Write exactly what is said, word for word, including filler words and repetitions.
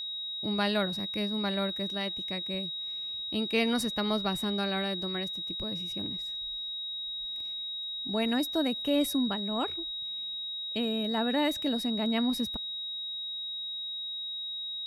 un valor, o sea, qué es un valor, qué es la ética, qué, en qué nos estamos basando a la hora de tomar este tipo de decisiones. Bueno, esto de qué es un valor, eh, la verdad es que los engañamos españoles.